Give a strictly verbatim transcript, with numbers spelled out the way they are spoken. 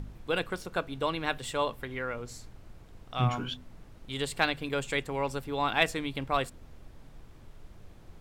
win a Crystal Cup, you don't even have to show up for Euros. Um, Interesting. You just kind of can go straight to Worlds if you want. I assume you can probably